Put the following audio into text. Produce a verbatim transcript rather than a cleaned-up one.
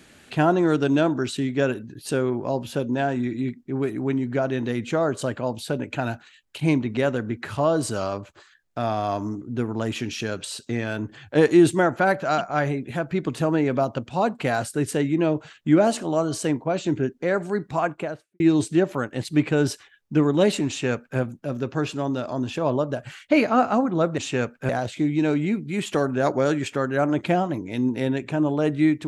Counting are the numbers. So you got it. So all of a sudden now you, you, when you got into H R, it's like all of a sudden it kind of came together because of um, the relationships. And as a matter of fact, I, I have people tell me about the podcast. They say, you know, you ask a lot of the same questions, but every podcast feels different. It's because the relationship of, of the person on the on the show. I love that. Hey, I, I would love to ship, ask you, you know, you you started out, well, you started out in accounting and, and it kind of led you to